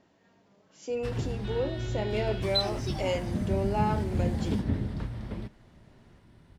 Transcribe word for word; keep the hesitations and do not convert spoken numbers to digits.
Sim Kee Boon Samuel Dyer and Dollah Majid